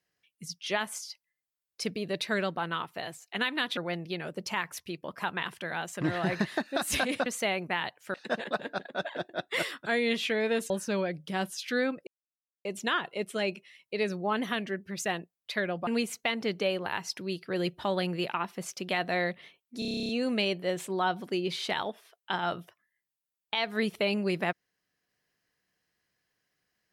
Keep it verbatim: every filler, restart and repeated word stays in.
is just to be the turtle bun office. And I'm not sure when, you know, the tax people come after us and are like, you're saying that for, are you sure this is also a guest room? It's not. It's like, it is one hundred percent turtle bun. And we spent a day last week really pulling the office together. You made this lovely shelf of everything we've ever